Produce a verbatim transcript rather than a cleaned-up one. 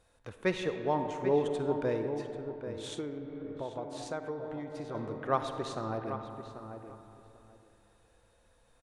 The fish at once rose to the bait, and soon Bob had several beauties on the grass beside him.